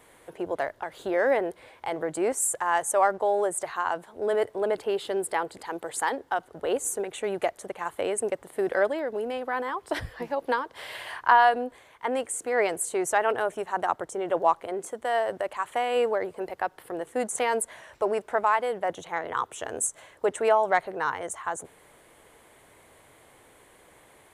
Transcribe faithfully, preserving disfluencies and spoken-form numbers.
people that are here and, and reduce. Uh, so our goal is to have limit limitations down to ten percent of waste. So make sure you get to the cafes and get the food early, or we may run out. I hope not. Um, and the experience too. So I don't know if you've had the opportunity to walk into the, the cafe where you can pick up from the food stands, but we've provided vegetarian options, which we all recognize has